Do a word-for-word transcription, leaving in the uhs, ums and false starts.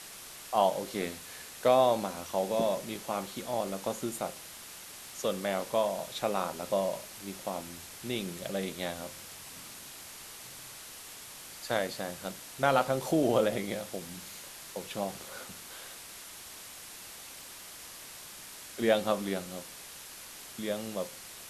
อ๋อโอเคก็หมาเขาก็มีความขี้อ้อนแล้วก็ซื่อสัตย์ส่วนแมวก็ฉลาดแล้วก็มีความนิ่งอะไรอย่างเงี้ยครับใช่ใช่ครับน่ารักทั้งคู่อะไรอย่างเงี้ยผมผมชอบเลี้ยงครับเลี้ยงครับเลี้ยงแบบ